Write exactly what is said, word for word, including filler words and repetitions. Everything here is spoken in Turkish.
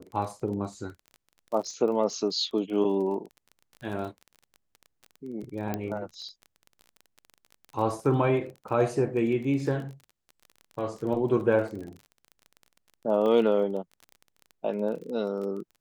Pastırması. Pastırması, sucuğu. Evet. Yani evet. Pastırmayı Kayseri'de yediysen pastırma budur dersin yani. Ya öyle öyle. Yani e,